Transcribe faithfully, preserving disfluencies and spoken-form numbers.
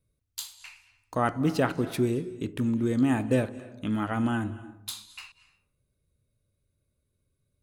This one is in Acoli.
Kot me cako cwer i tung dwe me adek i mwaka man.